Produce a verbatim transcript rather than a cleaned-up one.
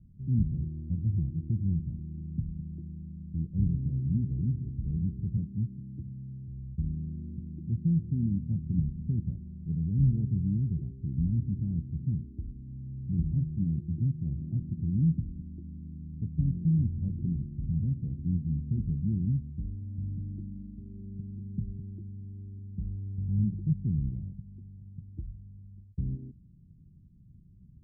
intake of the harvested water. The overflow then with rodent protection. The self-cleaning Optimax filter with a rainwater yield of up to ninety-five percent. The optional JetWash OptiClean. The transparent Optimax cover for easy filter viewing. And the filling well.